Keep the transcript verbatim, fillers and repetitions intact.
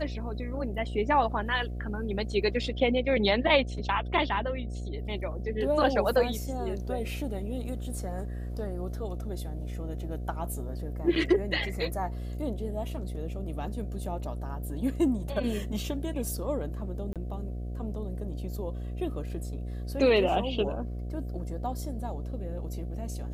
的时候，就如果你在学校的话，那可能你们几个就是天天就是黏在一起，啥干啥都一起那种，就是做什么都一起。对，对是的，因为因为之前对我特我特别喜欢你说的这个搭子的这个概念，因为你之前在因为你之前在上学的时候，你完全不需要找搭子，因为你的、嗯、你身边的所有人，他们都能帮，他们都能跟你去做任何事情。所以对的，是的。就我觉得到现在，我特别我其实不太喜欢